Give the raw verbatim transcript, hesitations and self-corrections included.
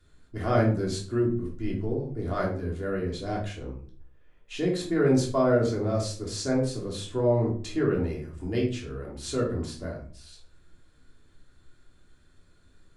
Behind this group of people, behind their various action, Shakespeare inspires in us the sense of a strong tyranny of nature and circumstance.